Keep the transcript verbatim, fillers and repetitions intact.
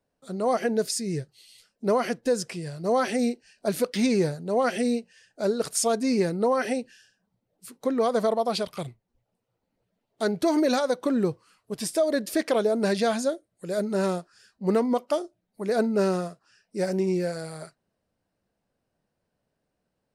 النواحي النفسية، نواحي التزكية، نواحي الفقهية، نواحي الاقتصادية، النواحي كل هذا في أربعة عشر قرن. أن تهمل هذا كله وتستورد فكرة لأنها جاهزة ولأنها منمقة ولأنها يعني